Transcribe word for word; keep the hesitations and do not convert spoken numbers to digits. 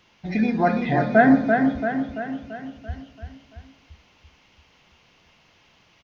Actually, what happened?